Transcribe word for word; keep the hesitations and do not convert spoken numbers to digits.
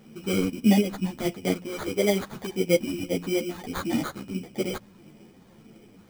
di management dati dati della istituti del Mediterraneo,